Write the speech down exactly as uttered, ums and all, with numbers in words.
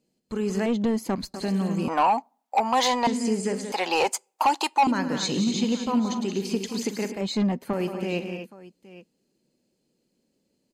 Произвежда собствено вино. Омъжена си за австралиец. Кой ти помагаше? Имаше ли помощ или всичко се крепеше на твоите...